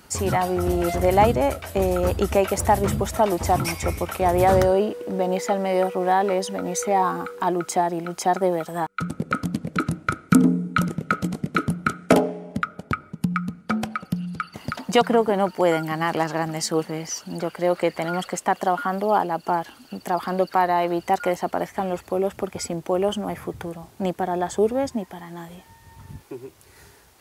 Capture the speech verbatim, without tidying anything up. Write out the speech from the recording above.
Ir a vivir del aire eh, y que hay que estar dispuesto a luchar mucho, porque a día de hoy venirse al medio rural es venirse a, a luchar y luchar de verdad. Yo creo que no pueden ganar las grandes urbes. Yo creo que tenemos que estar trabajando a la par, trabajando para evitar que desaparezcan los pueblos, porque sin pueblos no hay futuro, ni para las urbes ni para nadie.